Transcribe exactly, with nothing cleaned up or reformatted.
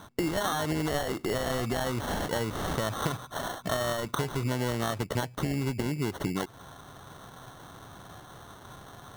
Yeah, I mean, uh, uh, guys, uh, uh, Chris is not really nice. It's not too dangerous, too much.